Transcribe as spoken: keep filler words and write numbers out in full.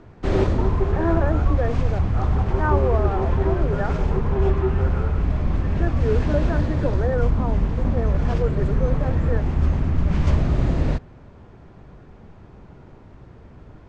是的，是的。那我猜你的。那比如说像是种类的话，我们之前有猜过，比如说像是。